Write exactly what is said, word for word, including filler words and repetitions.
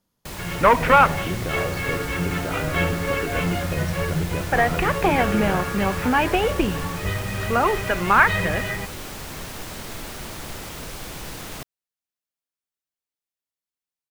No trucks. But I've got to have milk. Milk for my baby. Close to Marcus.